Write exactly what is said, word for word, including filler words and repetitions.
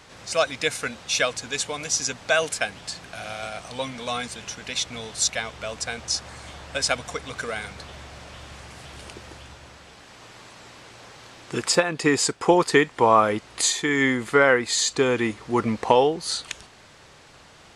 Slightly different shelter, this one. This is a bell tent, uh, along the lines of traditional Scout bell tents. Let's have a quick look around. The tent is supported by two very sturdy wooden poles.